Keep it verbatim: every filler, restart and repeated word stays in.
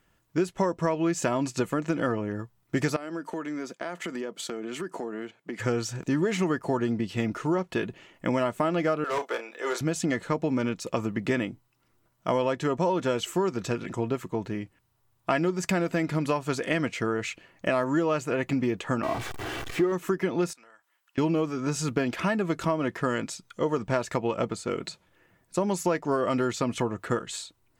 This part probably sounds different than earlier, because I am recording this after the episode is recorded, because the original recording became corrupted, and when I finally got it open, it was missing a couple minutes of the beginning. I would like to apologize for the technical difficulty. I know this kind of thing comes off as amateurish, and I realize that it can be a turnoff. If you're a frequent listener, you'll know that this has been kind of a common occurrence over the past couple of episodes. It's almost like we're under some sort of curse.